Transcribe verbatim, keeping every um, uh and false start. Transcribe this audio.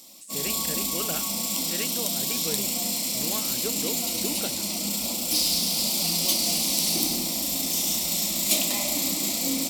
ᱥᱮᱨᱮᱧ ᱠᱟᱹᱨᱤᱜᱚᱞᱟᱜ ᱥᱮᱨᱮᱧ ᱫᱚ ᱟᱹᱰᱤ ᱵᱟᱹᱲᱤᱡ᱾ ᱱᱚᱣᱟ ᱟᱸᱡᱚᱢ ᱫᱚ ᱫᱩᱠ ᱟᱱᱟᱜ᱾